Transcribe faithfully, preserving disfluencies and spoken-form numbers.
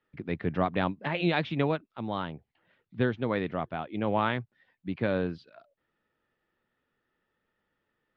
they could drop down. Actually, you know what? I'm lying. There's no way they drop out. You know why? Because